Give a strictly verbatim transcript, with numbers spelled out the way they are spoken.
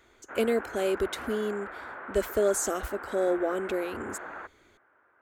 interplay between the philosophical wanderings